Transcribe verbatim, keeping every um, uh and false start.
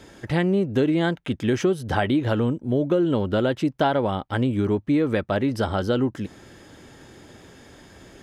मराठ्यांनी दर्यांत कितल्योशोच धाडी घालून मोगल नौदलाचीं तारवां आनी युरोपीय वेपारी जहाजां लुटलीं.